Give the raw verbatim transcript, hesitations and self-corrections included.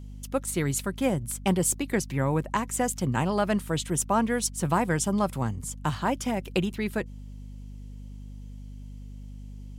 book series for kids, and a speakers bureau with access to nine eleven first responders, survivors, and loved ones. A high-tech eighty-three foot